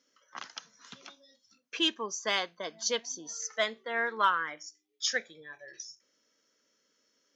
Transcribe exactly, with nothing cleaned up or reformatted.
People said that gypsies spent their lives tricking others.